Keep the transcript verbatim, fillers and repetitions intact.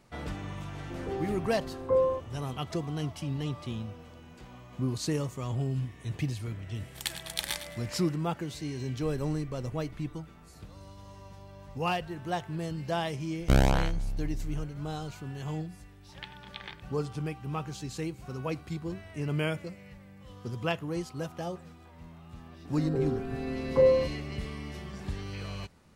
We regret that on October nineteen nineteen, we will sail for our home in Petersburg, Virginia, where true democracy is enjoyed only by the white people. Why did black men die here in France, thirty-three hundred miles from their home? Was it to make democracy safe for the white people in America, with the black race left out? William Hewlett.